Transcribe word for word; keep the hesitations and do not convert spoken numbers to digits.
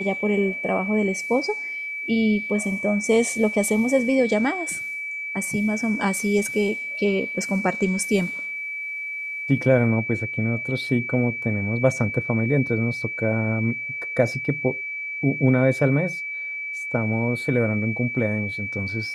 ya por el trabajo del esposo, y pues entonces lo que hacemos es videollamadas, así más o, así es que, que pues compartimos tiempo. Sí, claro, no, pues aquí nosotros sí, como tenemos bastante familia, entonces nos toca mm, casi que po- u- una vez al mes estamos celebrando un cumpleaños, entonces